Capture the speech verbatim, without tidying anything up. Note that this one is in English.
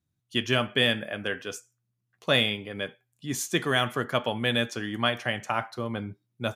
you jump in and they're just playing, and it, you stick around for a couple minutes, or you might try and talk to them and nothing